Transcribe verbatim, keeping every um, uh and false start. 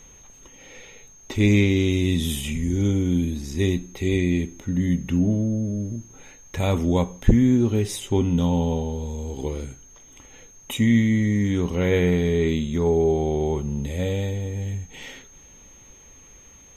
Tes yeux étaient plus doux, ta voix pure et sonore, tu rayonnais